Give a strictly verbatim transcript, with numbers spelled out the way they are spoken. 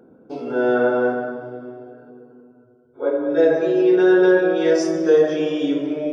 والذين لم يستجيبوا